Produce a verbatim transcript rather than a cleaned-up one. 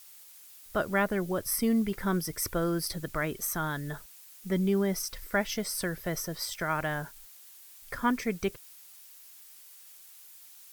but rather what soon becomes exposed to the bright sun, the newest, freshest surface of strata, contradict